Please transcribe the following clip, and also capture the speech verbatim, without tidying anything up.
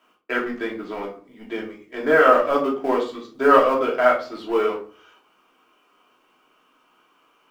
everything is on Udemy. And there are other courses, there are other apps as well.